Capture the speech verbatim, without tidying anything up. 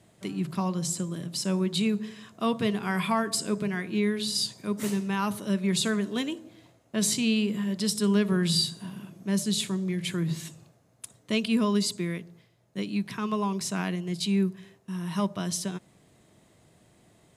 that you've called us to live. So would you open our hearts, open our ears, open the mouth of your servant Lenny as he uh, just delivers a message from your truth. Thank you, Holy Spirit, that you come alongside and that you uh, help us to